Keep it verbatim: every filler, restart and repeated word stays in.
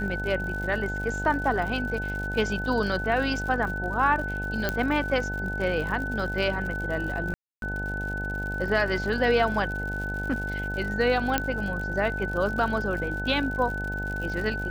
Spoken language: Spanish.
meter, literal, es que es tanta la gente que si tú no te avispas a empujar y no te metes, te dejan, no te dejan meter al, al o sea, eso es de vida o muerte. Eso es de vida o muerte, como usted sabe que todos vamos sobre el tiempo, eso es el que